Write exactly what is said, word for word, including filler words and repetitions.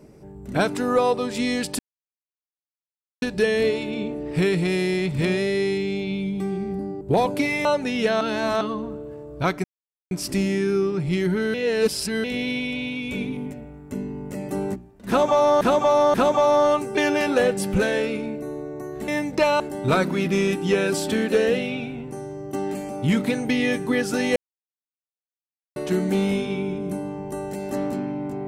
After all those years today, hey, hey, hey, walking on the aisle, I can still hear her say, come on, come on, come on, Billy, let's play and down like we did yesterday. You can be a grizzly after me.